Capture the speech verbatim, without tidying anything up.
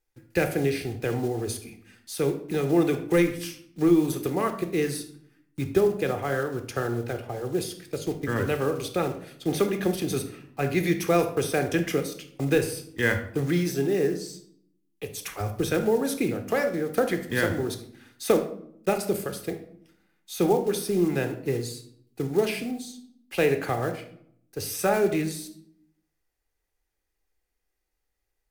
definition, they're more risky. So, you know, one of the great rules of the market is you don't get a higher return without higher risk. That's what people right. never understand. So when somebody comes to you and says, I'll give you twelve percent interest on this, yeah. the reason is it's twelve percent more risky, or twenty or thirty percent yeah. more risky. So that's the first thing. So what we're seeing then is the Russians played a card, the Saudis